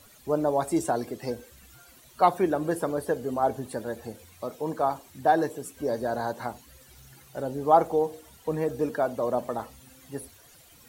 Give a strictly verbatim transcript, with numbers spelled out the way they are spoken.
वह नवासी साल के थे। काफ़ी लंबे समय से बीमार भी चल रहे थे और उनका डायलिसिस किया जा रहा था। रविवार को उन्हें दिल का दौरा पड़ा, जिस